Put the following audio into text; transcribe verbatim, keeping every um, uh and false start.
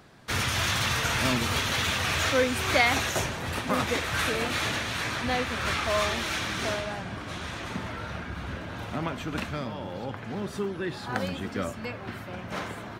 For his death, no call. So, um, how much for the car? What's all this one you got? Little things.